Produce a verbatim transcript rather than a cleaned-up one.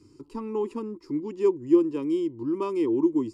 박향로 현 중구지역위원장이 물망에 오르고 있습니다.